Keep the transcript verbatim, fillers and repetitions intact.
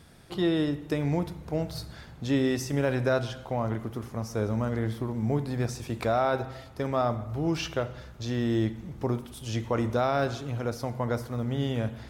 Que tem muitos pontos de similaridade com a agricultura francesa, uma agricultura muito diversificada, tem uma busca de produtos de qualidade em relação com a gastronomia,